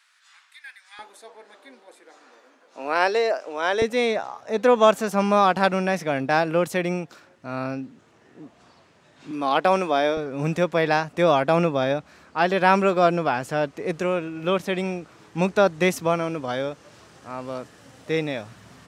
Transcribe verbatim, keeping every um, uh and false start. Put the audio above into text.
उहाँले उहाँले चाहिँ यत्रो वर्षसम्म अठार उन्नाइस घन्टा लोड सेडिङ हटाउनु भयो हुन्थ्यो पहिला, त्यो हटाउनु भयो। अहिले राम्रो गर्नु भएको छ, यत्रो लोड सेडिङ मुक्त देश बनाउनु भयो। अब त्यही नै हो।